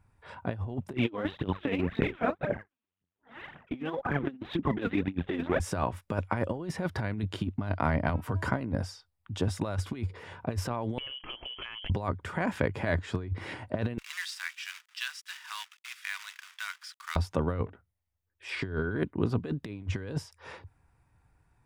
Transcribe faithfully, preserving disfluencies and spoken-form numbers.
I hope that you are still staying safe out there. You know, I've been super busy these days myself, but I always have time to keep my eye out for kindness. Just last week, I saw a woman block traffic, actually, at an intersection just to help a family of ducks cross the road. Sure, it was a bit dangerous.